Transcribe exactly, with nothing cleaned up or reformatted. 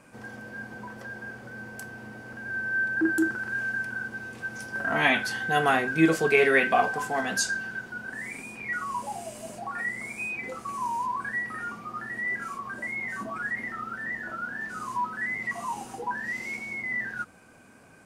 Alright, now my beautiful Gatorade bottle performance.